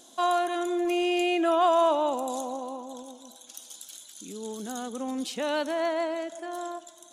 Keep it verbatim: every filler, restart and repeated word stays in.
I una grunciadeta